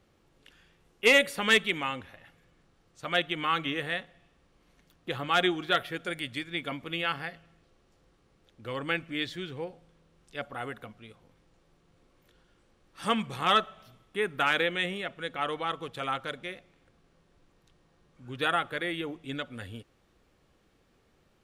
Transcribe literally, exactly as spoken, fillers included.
एक समय की मांग है। समय की मांग ये है कि हमारी ऊर्जा क्षेत्र की जितनी कंपनियां हैं, गवर्नमेंट पीएसयूज हो या प्राइवेट कंपनी हो, हम भारत के दायरे में ही अपने कारोबार को चला करके गुजारा करें, ये इनफ नहीं।